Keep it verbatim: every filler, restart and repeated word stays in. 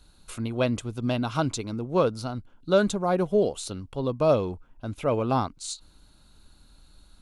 And he went with the men a-hunting in the woods, and learned to ride a horse, and pull a bow, and throw a lance.